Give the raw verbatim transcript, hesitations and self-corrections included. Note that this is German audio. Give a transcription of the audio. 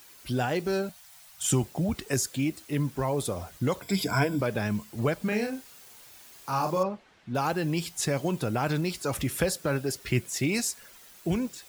Bleibe so gut es geht im Browser. Log dich ein bei deinem Webmail, aber lade nichts herunter. Lade nichts auf die Festplatte des P Cs und